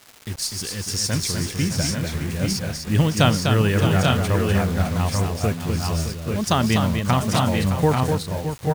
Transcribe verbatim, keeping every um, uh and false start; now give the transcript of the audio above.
It's it's a sensory feedback. Yes. The only time it really ever got in trouble having that mouse click was one time being on a conference call in corporate.